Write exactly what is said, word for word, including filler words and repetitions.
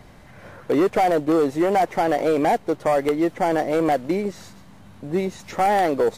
What you're trying to do is you're not trying to aim at the target, you're trying to aim at these these triangles